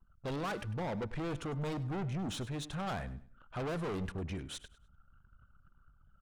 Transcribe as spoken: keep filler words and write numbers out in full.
The light Bob appears to have made good use of his time, however introduced.